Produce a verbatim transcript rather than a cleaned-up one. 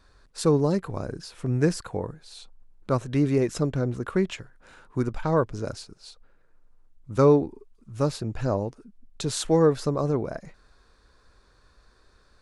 So likewise, from this course doth deviate sometimes the creature, who the power possesses, though thus impelled, to swerve some other way.